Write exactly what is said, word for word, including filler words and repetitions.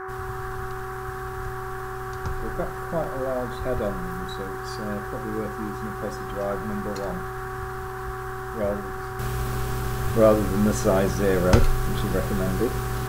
They've got quite a large head on them, so it's uh, probably worth using a Pussy Drive number one rather, rather than the size zero, which is recommended.